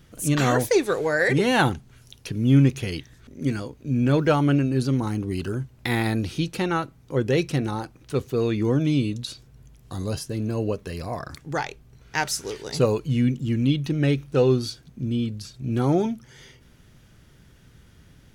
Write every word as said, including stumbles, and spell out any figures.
It's you know, our favorite word. Yeah. Communicate. You know, no dominant is a mind reader, and he cannot or they cannot fulfill your needs unless they know what they are. Right. Absolutely. So you, you need to make those needs known.